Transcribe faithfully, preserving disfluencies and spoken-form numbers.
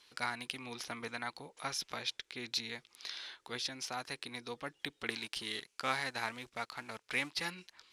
कहानी की मूल संवेदना को अस्पष्ट कीजिए। क्वेश्चन सात है, किन्हीं दो पर टिप्पणी लिखिए। क है धार्मिक पाखंड और प्रेमचंद,